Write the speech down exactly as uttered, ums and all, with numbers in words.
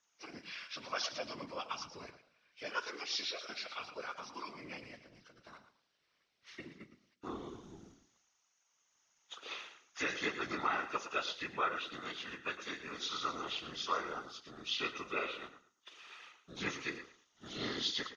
чтобы ваша дома была Асгором. Я на этом шиша, что Асгора, Асгора у меня нет никогда. Как я понимаю, кавказские барышни начали подтягиваться за нашими славянскими. Все туда же. Девки, есть их